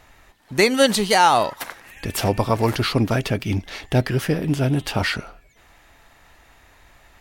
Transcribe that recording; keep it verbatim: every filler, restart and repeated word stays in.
Den wünsche ich auch. Der Zauberer wollte schon weitergehen, da griff er in seine Tasche.